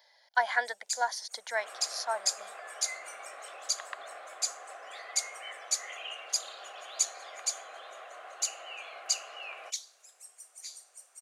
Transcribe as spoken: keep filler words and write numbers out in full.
I handed the glasses to Drake silently.